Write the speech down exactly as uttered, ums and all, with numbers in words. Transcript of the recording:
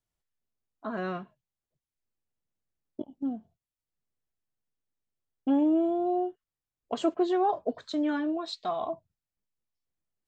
あー、うんうん。うーん。お食事はお口に合いました？